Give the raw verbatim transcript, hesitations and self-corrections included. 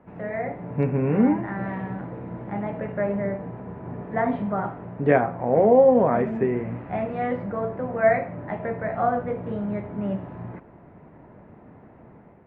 Mm-hmm. and, uh, and I prepare her lunchbox. Yeah. Oh, I and, see. And yours go to work. I prepare all everything your needs.